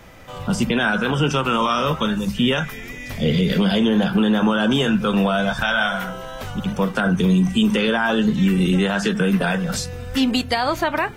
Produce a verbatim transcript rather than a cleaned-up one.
Así que nada, tenemos un show renovado con energía. Eh, hay un enamoramiento en Guadalajara importante, integral y desde hace treinta años. ¿Invitados habrá?